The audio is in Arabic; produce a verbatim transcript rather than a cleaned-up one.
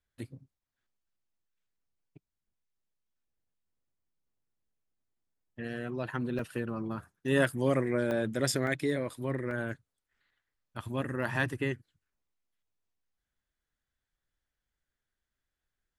آه، والله الحمد لله بخير. والله ايه اخبار آه، الدراسة معاك؟ ايه واخبار آه، اخبار حياتك ايه؟